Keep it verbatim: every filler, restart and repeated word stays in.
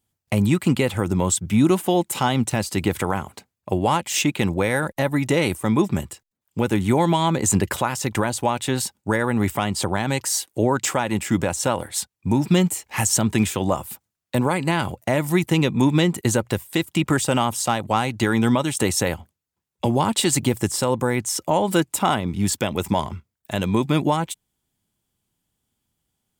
And you can get her the most beautiful time-tested gift around, a watch she can wear every day from Movement. Whether your mom is into classic dress watches, rare and refined ceramics, or tried-and-true bestsellers, Movement has something she'll love. And right now, everything at Movement is up to fifty percent off site-wide during their Mother's Day sale. A watch is a gift that celebrates all the time you spent with Mom, and a Movement watch